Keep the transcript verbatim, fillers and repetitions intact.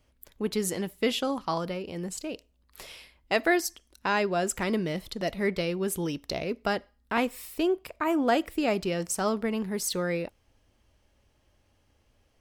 which is an official holiday in the state. At first, I was kind of miffed that her day was Leap Day, but I think I like the idea of celebrating her story